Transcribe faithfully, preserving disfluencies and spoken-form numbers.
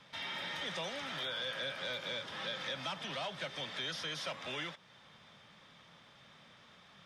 Então, é, é, é, é natural que aconteça esse apoio.